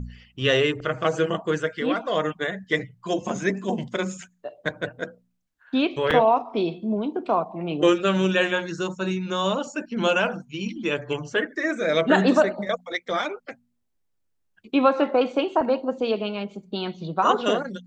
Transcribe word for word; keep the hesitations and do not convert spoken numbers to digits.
E aí, para fazer uma coisa que eu Que, adoro, né? Que é co- fazer compras. que Foi top! Muito top, amigo. quando a mulher me avisou, eu falei, nossa, que maravilha! Com certeza. Ela Não, e, perguntou, você quer? vo- Eu falei, claro. e você fez sem saber que você ia ganhar esses quinhentos de Aham, voucher?